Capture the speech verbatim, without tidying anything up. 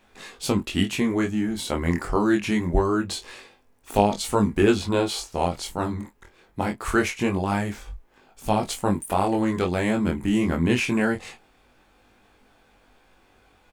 some teaching with you, some encouraging words, thoughts from business, thoughts from my Christian life, thoughts from following the Lamb and being a missionary.